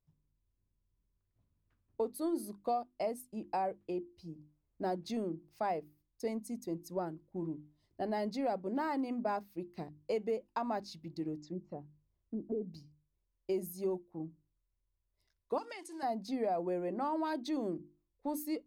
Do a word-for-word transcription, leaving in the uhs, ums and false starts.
Otu nzukọ SERAP na Juun fifth, twenty twenty-one kwuru na Naịjirịa bụ naanị mba Afrịka ebe a machibidoro Twitter. Mkpebi eziokwu: Gọọmenti Naịjirịa were n'ọnwa Juun kwụsị